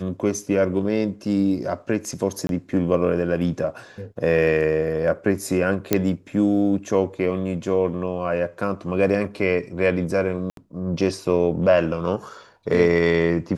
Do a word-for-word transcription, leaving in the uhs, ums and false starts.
in questi argomenti apprezzi forse di più il valore della vita, Sì. eh, apprezzi anche di più ciò che ogni giorno hai accanto, magari anche realizzare un, un gesto bello, no? Sì. E ti